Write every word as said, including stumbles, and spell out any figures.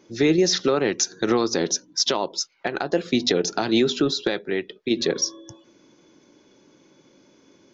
Various florets, rosettes, stops, and other features are used to separate features.